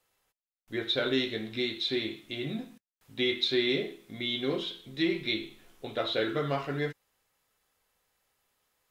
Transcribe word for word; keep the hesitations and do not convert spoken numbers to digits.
Wir zerlegen G C in D C minus D G und dasselbe machen wir